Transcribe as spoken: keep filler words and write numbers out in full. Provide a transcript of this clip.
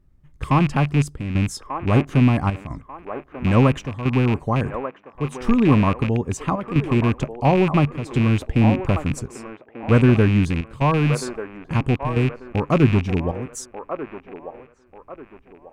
Contactless payments right from my iPhone. No extra hardware required. What's truly remarkable is how I can cater to all of my customers' payment preferences. Whether they're using cards, Apple Pay, or other digital wallets,